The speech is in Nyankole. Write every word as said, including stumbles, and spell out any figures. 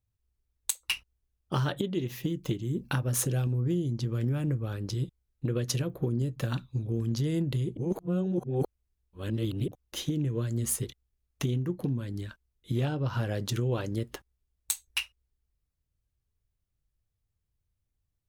Aha Idirifitiri abasiramu baingi banywani bangye nibakira kunyeta ngu ngyende kuba tihiine wanyesire tindikumanya yaaba haragira owanyeta.